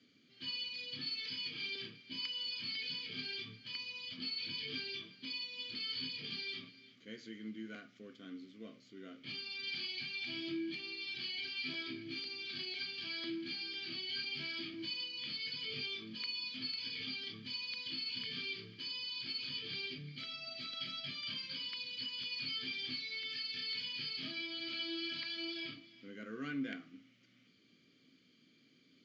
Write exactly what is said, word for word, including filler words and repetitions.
Okay, so you're going to do that four times as well. So we got... Then we got a rundown.